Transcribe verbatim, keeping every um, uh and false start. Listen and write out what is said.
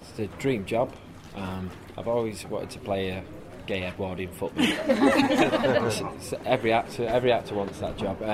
It's the dream job. Um, I've always wanted to play a gay Edwardian football. Every actor, every actor wants that job.